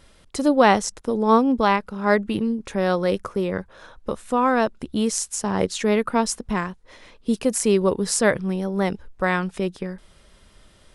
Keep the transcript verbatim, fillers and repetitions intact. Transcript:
To the west, the long, black, hard-beaten trail lay clear, but far up the east side, straight across the path, he could see what was certainly a limp, brown figure.